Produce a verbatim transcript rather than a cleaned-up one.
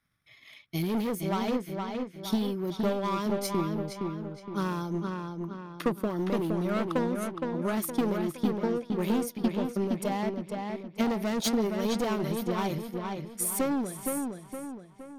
And in his life, he would go on to um, um, perform many miracles, rescue many people, raise people from the dead, and eventually lay down his life sinless.